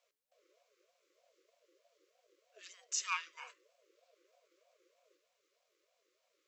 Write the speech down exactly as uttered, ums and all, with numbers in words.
лентяево